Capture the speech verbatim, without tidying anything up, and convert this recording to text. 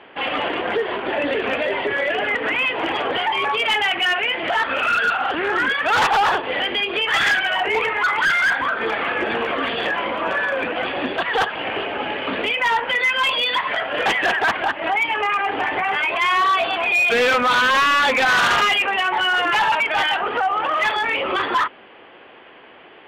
gira la cabeza! ¡Se te gira la cabeza! ¡Mira, se le va a girar! ¡Pero maga!